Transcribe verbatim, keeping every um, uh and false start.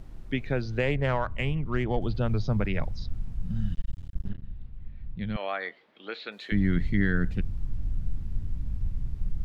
because they now are angry at what was done to somebody else. You know, I listened to you here today.